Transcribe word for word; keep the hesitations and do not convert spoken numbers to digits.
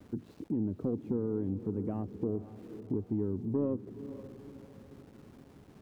in the culture and for the gospel with your book.